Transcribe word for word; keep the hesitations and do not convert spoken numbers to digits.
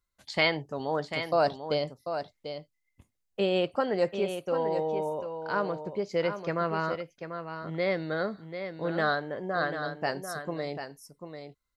cento, molto cento, forte. Molto forte. E quando gli ho chiesto, gli ho chiesto ah, molto piacere, ah, si, molto chiamava piacere si chiamava Nem, Nem o Nan, Nan, Nan penso, Nan, come penso, come